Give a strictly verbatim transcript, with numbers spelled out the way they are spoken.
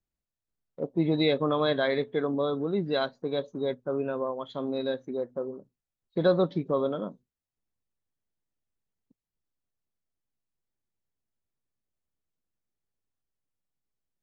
আর তুই যদি এখন আমায় ডাইরেক্ট এরকম ভাবে বলিস যে আজ থেকে আর সিগারেট খাবি না বা আমার সামনে এলে আর সিগারেট খাবি না, সেটা তো ঠিক হবে না, না?